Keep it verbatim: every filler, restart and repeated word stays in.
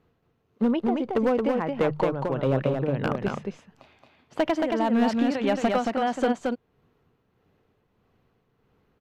No mitä, no, mitä sitten voi tehdä, tehdä että kolmen vuoden jälkeen burnoutissa? Sitä käsitellään myös kirjassa, koska tässä on